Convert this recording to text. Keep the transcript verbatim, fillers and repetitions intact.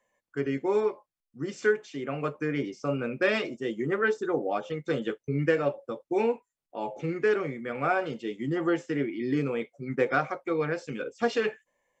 그리고 리서치 이런 것들이 있었는데 이제 유니버시티 오브 워싱턴 이제 공대가 붙었고 어, 공대로 유명한 이제 유니버시티 오브 일리노이 공대가 합격을 했습니다. 사실